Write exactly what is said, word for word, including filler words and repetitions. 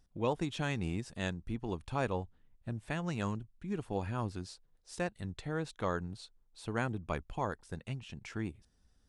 wealthy Chinese and people of title, and family-owned beautiful houses set in terraced gardens surrounded by parks and ancient trees.